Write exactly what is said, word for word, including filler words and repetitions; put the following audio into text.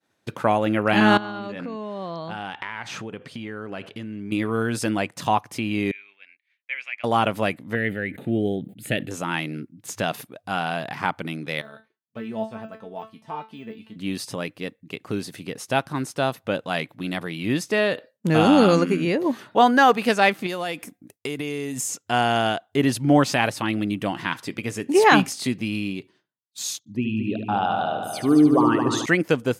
crawling around. Oh, and, cool. Uh, Ash would appear like in mirrors and like talk to you. And there's like a lot of like very, very cool set design stuff uh, happening there. But you also had like a walkie-talkie that you could use to like get, get clues if you get stuck on stuff. But like we never used it. No, um, look at you. Well, no, because I feel like it is uh, it is more satisfying when you don't have to, because it yeah. speaks to the the uh, through line, the strength of the